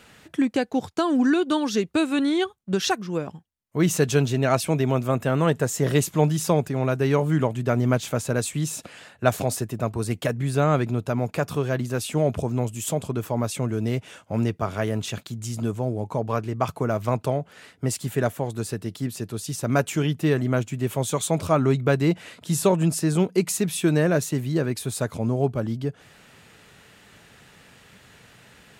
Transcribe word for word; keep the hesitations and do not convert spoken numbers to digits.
Lucas Courtin, où le danger peut venir de chaque joueur. Oui, cette jeune génération des moins de vingt et un ans est assez resplendissante et on l'a d'ailleurs vu lors du dernier match face à la Suisse. La France s'était imposée quatre buts à un avec notamment quatre réalisations en provenance du centre de formation lyonnais, emmené par Ryan Cherki, dix-neuf ans, ou encore Bradley Barcola, vingt ans. Mais ce qui fait la force de cette équipe, c'est aussi sa maturité, à l'image du défenseur central Loïc Badet, qui sort d'une saison exceptionnelle à Séville avec ce sacre en Europa League.